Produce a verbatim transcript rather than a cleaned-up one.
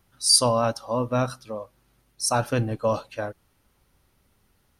ساعتها وقت را صرف نگاه کردن